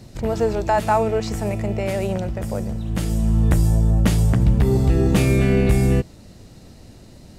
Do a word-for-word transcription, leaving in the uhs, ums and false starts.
Frumos rezultat aurul și să ne cânte imnul pe podium.